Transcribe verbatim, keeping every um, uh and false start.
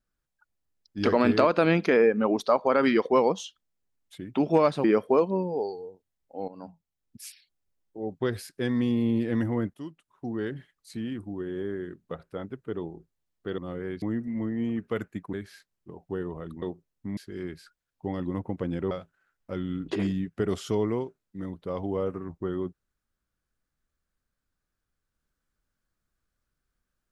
¿Y Te a qué? comentaba también que me gustaba jugar a videojuegos. Sí. ¿Tú juegas a videojuego o, o no? O pues en mi, en mi juventud jugué, sí, jugué bastante, pero, pero una vez muy, muy particulares los juegos, algunos meses con algunos compañeros, al- y, pero solo me gustaba jugar juegos